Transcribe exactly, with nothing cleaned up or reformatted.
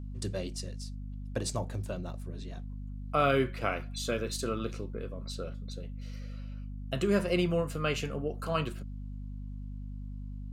debate it, but it's not confirmed that for us yet. Okay, so there's still a little bit of uncertainty. And do we have any more information on what kind of